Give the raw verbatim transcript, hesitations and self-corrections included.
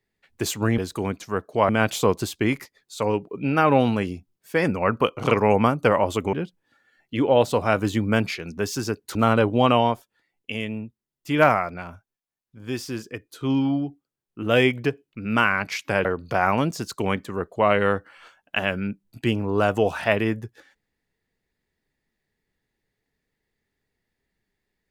This rematch is going to require a match, so to speak. So not only Feyenoord, but Roma, they're also going to. You also have, as you mentioned, this is a not a one-off in Tirana. This is a two-legged match that are balanced. It's going to require um, being level-headed.